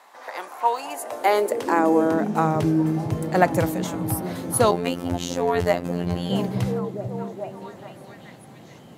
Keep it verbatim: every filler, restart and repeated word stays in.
Employees and our um, elected officials. So making sure that we lead